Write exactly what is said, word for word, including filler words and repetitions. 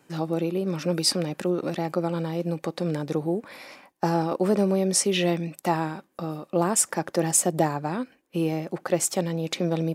hovorili, možno by som najprv reagovala na jednu, potom na druhú. Uh, uvedomujem si, že tá uh, láska, ktorá sa dáva, je u kresťana niečím veľmi